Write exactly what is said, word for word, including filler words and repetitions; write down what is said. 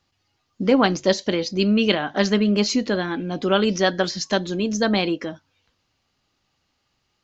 Deu anys després d'immigrar esdevingué ciutadà naturalitzat dels Estats Units d'Amèrica.